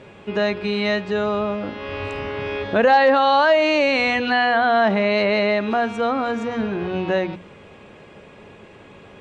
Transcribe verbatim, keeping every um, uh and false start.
जिंदगी जो रहो न है मज़ो जिंदगी।